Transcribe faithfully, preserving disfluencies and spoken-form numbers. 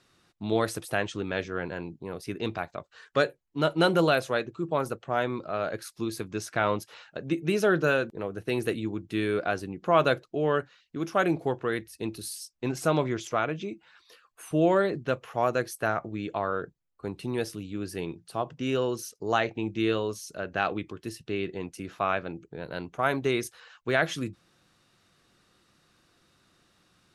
more substantially measure and, and you know see the impact of. But nonetheless, right, the coupons, the Prime uh, exclusive discounts, uh, th these are the you know the things that you would do as a new product, or you would try to incorporate into in some of your strategy. For the products that we are continuously using, top deals, lightning deals uh, that we participate in T five and and Prime days, we actually